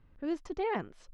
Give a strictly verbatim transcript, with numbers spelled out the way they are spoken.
who is to dance.